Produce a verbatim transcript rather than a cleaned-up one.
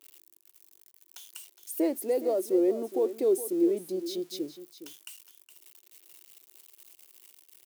Steeti Lagos nwere nnukwu oke osimiri dị iche iche.